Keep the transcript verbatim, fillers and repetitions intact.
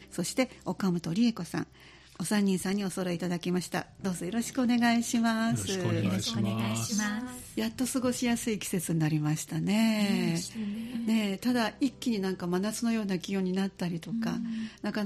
そして岡本理恵子さん、お三人さんにお揃いいただきました。どうぞよろしくお願いします。よろしくお願いします。やっと過ごしやすい季節になりましたね。ねえ、ただ一気になんか真夏のような気温になったりとか、うん、なか